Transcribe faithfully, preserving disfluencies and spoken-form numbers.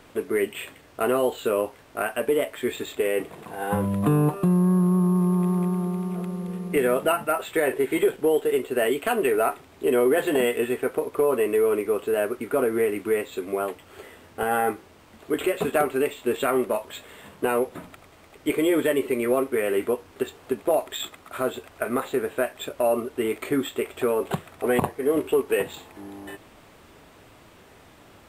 the bridge, and also uh, a bit extra sustain. Um, you know, that, that strength, if you just bolt it into there, you can do that. You know, resonators, if I put a chord in, they only go to there, but you've got to really brace them well. Um, which gets us down to this, the sound box. Now, you can use anything you want really, but this, the box has a massive effect on the acoustic tone. I mean, I can unplug this,